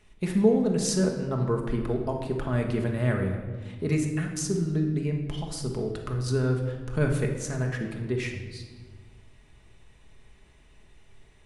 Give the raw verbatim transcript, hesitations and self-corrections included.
If more than a certain number of people occupy a given area, it is absolutely impossible to preserve perfect sanitary conditions.